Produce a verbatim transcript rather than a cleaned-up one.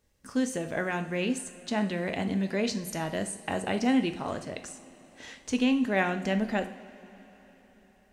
inclusive around race, gender, and immigration status as identity politics. To gain ground, Democrats